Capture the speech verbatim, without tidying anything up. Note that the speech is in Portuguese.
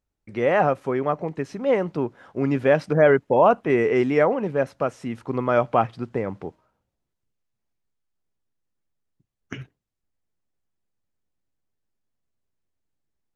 Guerra foi um acontecimento. O universo do Harry Potter, ele é um universo pacífico na maior parte do tempo.